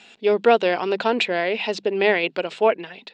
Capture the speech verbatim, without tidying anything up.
Your brother, on the contrary, has been married but a fortnight.